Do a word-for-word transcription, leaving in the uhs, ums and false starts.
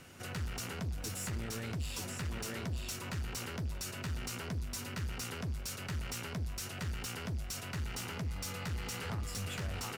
It's in your reach, it's in your reach. Concentrate.